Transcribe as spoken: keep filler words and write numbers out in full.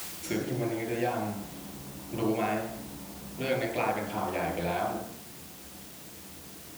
สื่อพิมพ์วันนี้หรือยังรู้ไหมเรื่องนี้กลายเป็นข่าวใหญ่ไปแล้ว